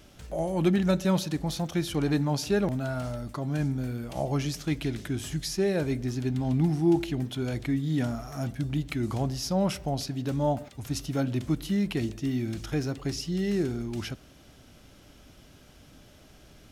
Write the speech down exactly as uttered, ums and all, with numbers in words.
En deux mille vingt et un, on s'était concentré sur l'événementiel. On a quand même enregistré quelques succès avec des événements nouveaux qui ont accueilli un, un public grandissant. Je pense évidemment au Festival des Potiers qui a été très apprécié, au château